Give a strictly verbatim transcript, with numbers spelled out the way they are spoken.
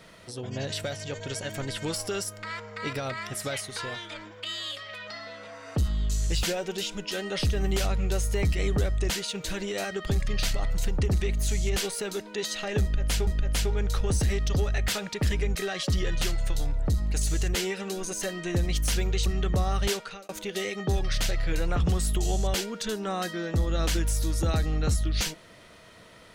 So, ne? Ich weiß nicht, ob du das einfach nicht wusstest. Egal, jetzt weißt du es ja. Ich werde dich mit Gendersternen jagen, dass der Gay-Rap, der dich unter die Erde bringt wie ein Spaten, find den Weg zu Jesus, er wird dich heilen per Zung, per Zungenkuss. Hetero-Erkrankte kriegen gleich die Entjungferung. Das wird ein ehrenloses Ende, denn ich zwing dich in Mario Kart auf die Regenbogenstrecke. Danach musst du Oma Ute nageln, oder willst du sagen, dass du schon...